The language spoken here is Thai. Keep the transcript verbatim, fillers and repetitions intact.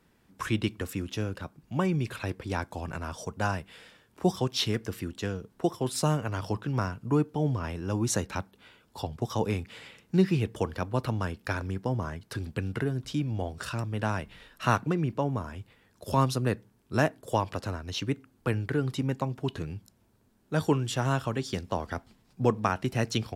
predict the future ครับไม่มีใครพยากรณ์อนาคตได้พวกเขา shape the future พวกเขาสร้างอนาคตขึ้นมาด้วยเป้าหมายและวิสัยทัศน์ของพวกเขาเองนี่คือเหตุผลครับว่าทำไมการมีเป้าหมายถึงเป็นเรื่องที่มองข้ามไม่ได้หากไม่มีเป้าหมายความสำเร็จและความปรารถนาในชีวิตเป็นเรื่องที่ไม่ต้องพูดถึงและคุณชาฮาเขาได้เขียนต่อครับบทบาทที่แท้จริงของ